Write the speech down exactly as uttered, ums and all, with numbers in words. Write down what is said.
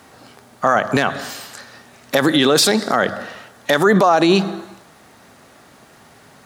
All right, now, every, you listening? All right. Everybody